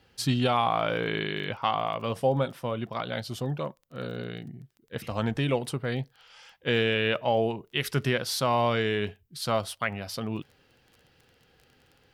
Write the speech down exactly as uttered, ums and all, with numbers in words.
sige, jeg øh, har været formand for Liberal Alliances Ungdom, øh, efterhånden en del år tilbage. Øh, og efter det, så, øh, så springer jeg sådan ud